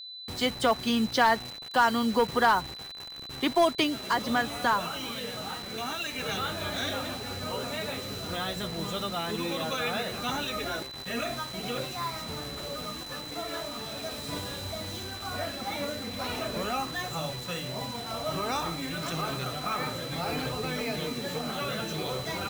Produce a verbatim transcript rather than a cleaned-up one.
चित चौकी इंचार्ज कानून गोपुरा। रिपोर्टिंग अजमल शाह। ऐसे पूछो तो कहाँ लेके जाता है? कहाँ लेके जाता हाँ सही